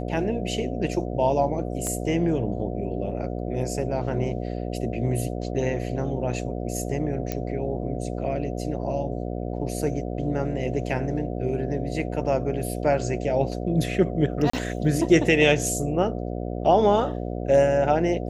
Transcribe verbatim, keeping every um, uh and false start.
kendimi bir şeyde de çok bağlamak istemiyorum hobi olarak. Mesela hani işte bir müzikle falan uğraşmak istemiyorum. Çünkü o müzik aletini al, kursa git bilmem ne, evde kendimin öğrenebilecek kadar böyle süper zeka olduğunu düşünmüyorum müzik yeteneği açısından. Ama e, hani